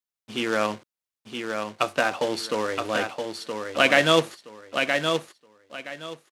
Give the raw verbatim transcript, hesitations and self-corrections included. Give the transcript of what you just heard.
hero, hero of that whole story. Like that whole story. Like I know, like I know, like I know.